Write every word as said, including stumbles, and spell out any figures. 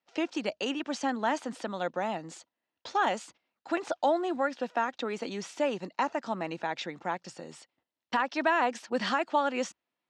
fifty to eighty percent less than similar brands. Plus, Quince only works with factories that use safe and ethical manufacturing practices. Pack your bags with high-quality